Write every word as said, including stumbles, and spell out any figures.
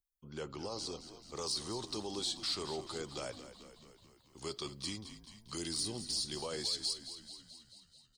Для глаза развертывалась широкая даль. В этот день горизонт, сливаясь с